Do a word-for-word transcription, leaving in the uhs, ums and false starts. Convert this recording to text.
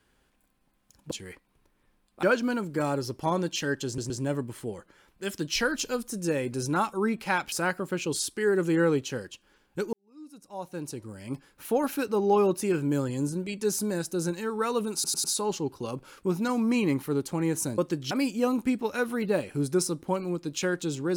Judgment of God is upon the church as, as never before. If the church of today does not recapture the sacrificial spirit of the early church, it will lose its authentic ring, forfeit the loyalty of millions, and be dismissed as an irrelevant social club with no meaning for the twentieth century. But the, I meet young people every day whose disappointment with the church is risen.